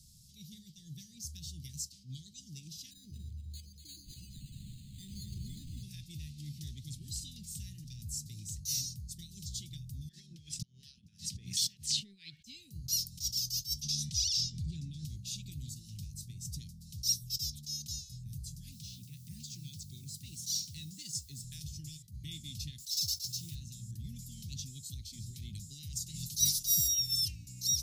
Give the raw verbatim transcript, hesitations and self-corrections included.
We're here with our very special guest, Margot Lee Shetterman. And we're, we're real happy that you're here because we're so excited about space. And Sproutlets Chica, Margot knows a lot about space. That's true, I do. Yeah, Margot, Chica knows a lot about space too. That's right, Chica. Astronauts go to space. And this is astronaut Baby Chick. She has on her uniform and she looks like she's ready to blast off.